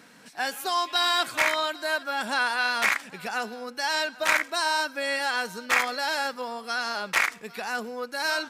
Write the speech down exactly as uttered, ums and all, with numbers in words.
صبح خورده به هم کهودل پر بابی از ناله و غم کهودل